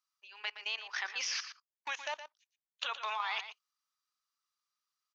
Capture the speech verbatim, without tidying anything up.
يوم اثنين وخميس وسبت كلوب معاه.